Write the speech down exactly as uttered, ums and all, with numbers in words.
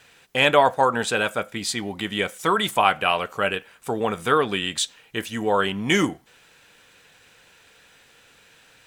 And our partners at F F P C will give you a thirty-five dollars credit for one of their leagues if you are a new